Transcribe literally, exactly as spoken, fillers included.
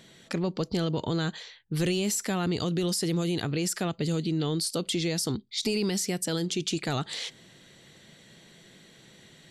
krvopotne, lebo ona vrieskala, mi odbilo sedem hodín a vrieskala päť hodín non-stop, čiže ja som štyri mesiace len čičíkala.